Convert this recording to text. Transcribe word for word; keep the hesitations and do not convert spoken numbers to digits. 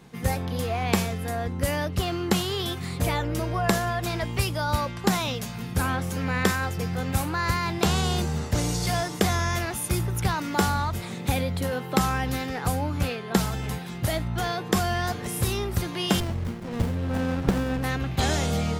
Lucky as a girl can be, traveling the world in a big old plane. Across the miles, people know my name. When the show's done, our secrets come off. Headed to a farm in an old hayloft. Best both worlds, it seems to be. I'm a country